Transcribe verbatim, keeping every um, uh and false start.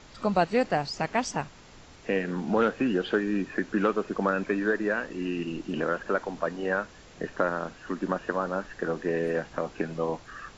compatriotas a casa. Eh, bueno, sí, yo soy, soy piloto, soy comandante de Iberia y, y la verdad es que la compañía estas últimas semanas creo que ha estado haciendo